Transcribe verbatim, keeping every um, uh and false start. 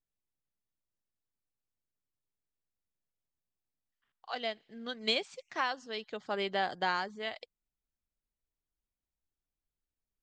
Olha, no- nesse caso aí que eu falei da, da Ásia,